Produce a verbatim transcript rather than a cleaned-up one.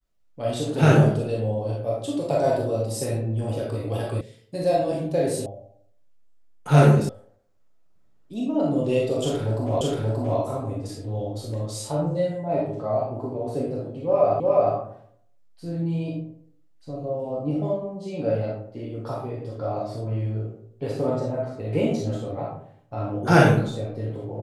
まあ、飲食店のポイントでも、やっぱちょっと高いところだとせんよんひゃくえん、ごひゃくえん。全然あの、行ったりするのあるんです。はい。今のデートはちょっと僕も、ちょっと僕もわかんないんですけど、そのさんねんまえとか、僕がオーストラリアに行った時は、は普通に、その、日本人がやっているカフェとか、そういうレストランじゃなくて、現地の人が、あの、オープンとはい。してやってるところ